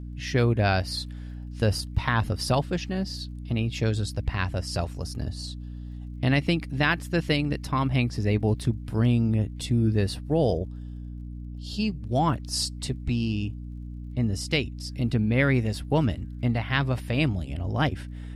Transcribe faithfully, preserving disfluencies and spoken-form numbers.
showed us this path of selfishness, and he shows us the path of selflessness. And I think that's the thing that Tom Hanks is able to bring to this role. He wants to be in the States and to marry this woman and to have a family and a life.